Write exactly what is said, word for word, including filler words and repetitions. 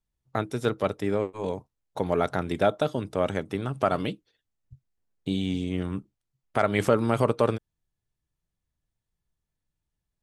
antes del partido como la candidata junto a Argentina para mí. Y mm, para mí fue el mejor torneo